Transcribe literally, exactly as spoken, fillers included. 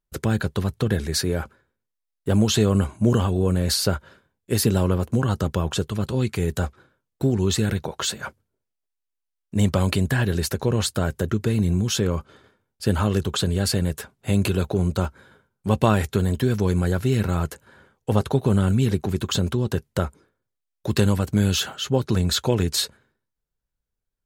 paikat ovat todellisia, ja museon murhahuoneessa esillä olevat murhatapaukset ovat oikeita, kuuluisia rikoksia. Niinpä onkin tähdellistä korostaa, että Dubainin museo, sen hallituksen jäsenet, henkilökunta, vapaaehtoinen työvoima ja vieraat ovat kokonaan mielikuvituksen tuotetta, kuten ovat myös Swatlings College,